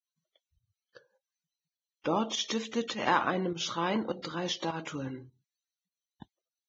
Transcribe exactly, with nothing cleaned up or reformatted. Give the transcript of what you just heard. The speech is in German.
Dort stiftete er einen Schrein und drei Statuen.